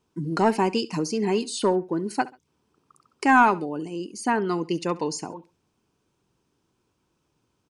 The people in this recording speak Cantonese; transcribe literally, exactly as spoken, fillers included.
唔該快啲，頭先喺掃管笏嘉和里山路跌咗部手